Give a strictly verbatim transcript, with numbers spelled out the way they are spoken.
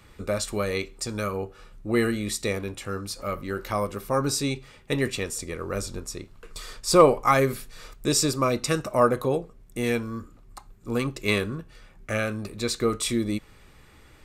the best way to know where you stand in terms of your College of Pharmacy and your chance to get a residency. So I've this is my tenth article in LinkedIn, and just go to the